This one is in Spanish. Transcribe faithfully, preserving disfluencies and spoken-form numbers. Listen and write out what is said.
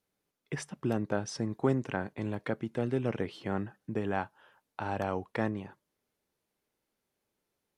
Esta planta se encuentra en la capital de la región de la Araucanía.